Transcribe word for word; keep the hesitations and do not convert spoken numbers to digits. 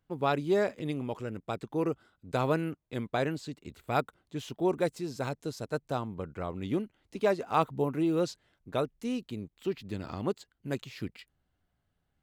واریاہ اِننٛگ مۄکلنہٕ پتہٕ کوٚر دہون ایمپایرن سۭتۍ اتفاق زِ سکور گژھِ زٕ ہتھ تہٕ ستتھ تام بٕڈراونہٕ یُن تِکیٛازِ اکھ بونڈری ٲس غلطی کِنۍ ژُچ دِنہٕ آمٕژ، نہٕ کہِ شُچ۔